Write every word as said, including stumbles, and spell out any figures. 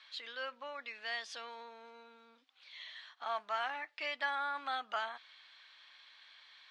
sur le bord du vaisseau. Embarque dans ma barque.